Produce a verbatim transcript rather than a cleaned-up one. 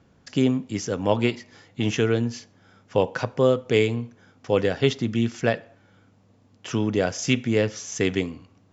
scheme is a mortgage insurance for couple paying for their H D B flat through their C P F saving